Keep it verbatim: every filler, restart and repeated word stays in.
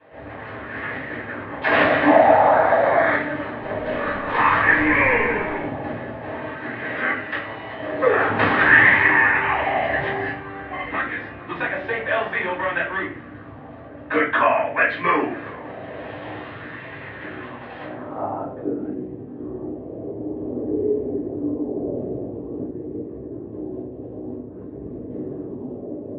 Good call. Let's move. Ah, good.